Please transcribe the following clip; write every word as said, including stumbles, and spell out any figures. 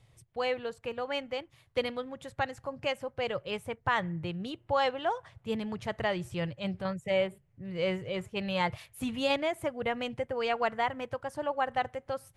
pueblos que lo venden, tenemos muchos panes con queso, pero ese pan de mi pueblo tiene mucha tradición, entonces es, es genial. Si vienes, seguramente te voy a guardar, me toca solo guardarte tos-